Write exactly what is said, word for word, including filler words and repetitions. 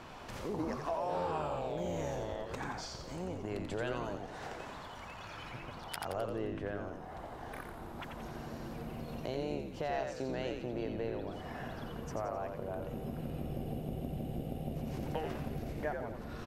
Oh, oh man. Gosh, dang it. The adrenaline. I love the adrenaline. Any cast you make can be a big one. That's what I like about it. Oh, got one.